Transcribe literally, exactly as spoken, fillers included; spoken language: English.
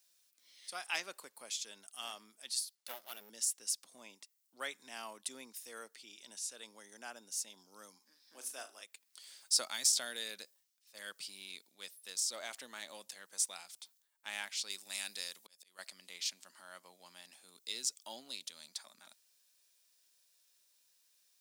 So I, I have a quick question. Um, I just don't want to miss this point. Right now, doing therapy in a setting where you're not in the same room, mm-hmm. what's that like? So I started therapy with this. So after my old therapist left, I actually landed with a recommendation from her of a woman who is only doing telemed-